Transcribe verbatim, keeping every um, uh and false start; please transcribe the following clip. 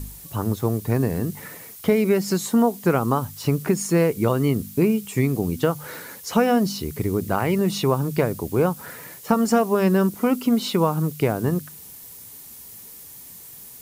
방송되는 케이비에스 수목 드라마 징크스의 연인의 주인공이죠. 서연 씨 그리고 나인우 씨와 함께 할 거고요. 삼, 사 부에는 폴킴 씨와 함께하는